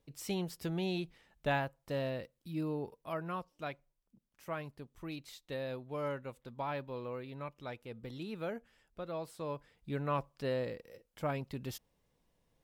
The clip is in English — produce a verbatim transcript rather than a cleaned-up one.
it seems to me that uh, you are not like trying to preach the word of the Bible, or you're not like a believer, but also you're not uh, trying to destroy